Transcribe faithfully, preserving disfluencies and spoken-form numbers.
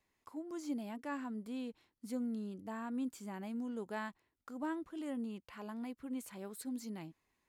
खौ बुजिनाया गाहाम दि जोंनि दा मिन्थिजानाय मुलुगआ गोबां फोलेरनि थालांनायफोरनि सायाव सोमजिनाय।